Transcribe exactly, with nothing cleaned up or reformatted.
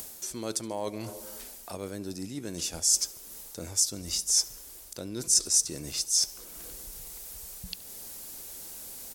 heute Morgen, aber wenn du die Liebe nicht hast, dann hast du nichts. Dann nützt es dir nichts.